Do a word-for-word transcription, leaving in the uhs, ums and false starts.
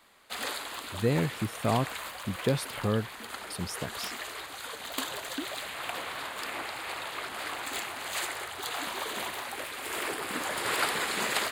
There he thought he just heard some steps.